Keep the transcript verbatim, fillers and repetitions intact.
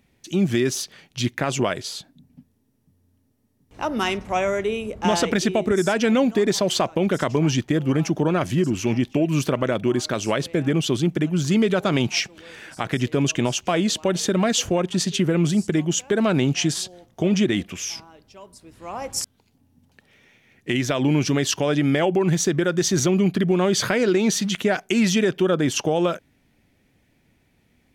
em vez de casuais. Nossa principal prioridade é não ter esse alçapão que acabamos de ter durante o coronavírus, onde todos os trabalhadores casuais perderam seus empregos imediatamente. Acreditamos que nosso país pode ser mais forte se tivermos empregos permanentes com direitos. Ex-alunos de uma escola de Melbourne receberam a decisão de um tribunal israelense de que a ex-diretora da escola